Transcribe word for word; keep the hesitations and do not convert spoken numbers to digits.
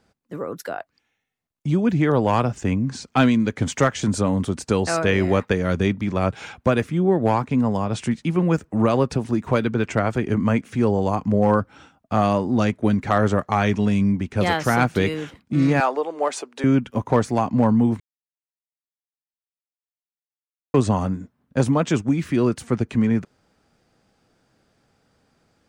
the roads got. You would hear a lot of things. I mean, the construction zones would still stay oh, yeah. what they are. They'd be loud. But if you were walking a lot of streets, even with relatively quite a bit of traffic, it might feel a lot more uh, like when cars are idling because yeah, of traffic. Subdued. Yeah, a little more subdued. Of course, a lot more movement goes on. As much as we feel it's for the community.